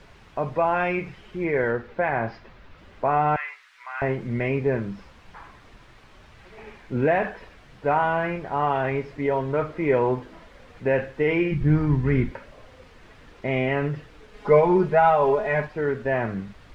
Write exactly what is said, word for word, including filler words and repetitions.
Abide here fast by my maidens. Let thine eyes be on the field that they do reap, and go thou after them.